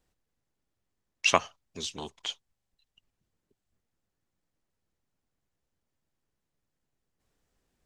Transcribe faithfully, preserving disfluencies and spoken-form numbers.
صح، مظبوط.